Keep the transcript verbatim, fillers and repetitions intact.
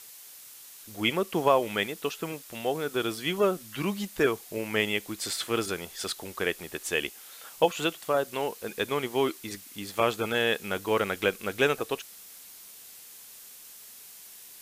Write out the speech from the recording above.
го има това умение, то ще му помогне да развива другите умения, които са свързани с конкретните цели. Общо взето това е едно, едно ниво из, изваждане нагоре на, глед, на гледната точка